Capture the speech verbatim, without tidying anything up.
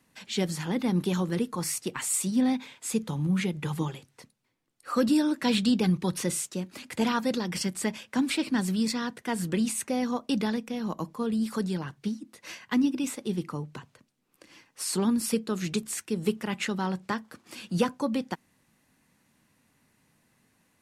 že vzhledem k jeho velikosti a síle si to může dovolit. Chodil každý den po cestě, která vedla k řece, kam všechna zvířátka z blízkého i dalekého okolí chodila pít a někdy se i vykoupat. Slon si to vždycky vykračoval tak, jako by ta